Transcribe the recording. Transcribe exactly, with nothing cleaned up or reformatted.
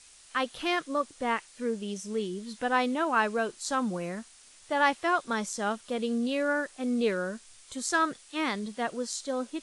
I can't look back through these leaves, but I know I wrote somewhere that I felt myself getting nearer and nearer to some end that was still hidden.